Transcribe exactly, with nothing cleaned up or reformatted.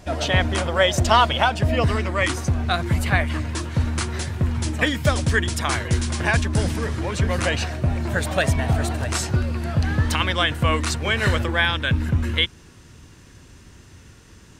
Champion of the race, Tommy. How'd you feel during the race? Uh, pretty tired. Hey, you felt pretty tired. How'd you pull through? What was your motivation? First place, man. First place. Tommy Lane, folks, winner with around an eight.